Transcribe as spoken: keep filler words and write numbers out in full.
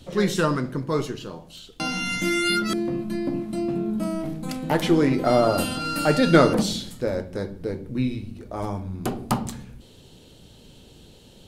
Please, gentlemen, compose yourselves. Actually, uh, I did notice that, that, that we, um,